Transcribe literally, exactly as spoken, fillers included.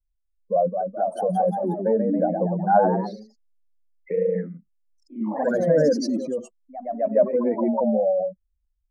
la zona de gluten, abdominales. Eh, y con esos ejercicios ya, ya puedes ir como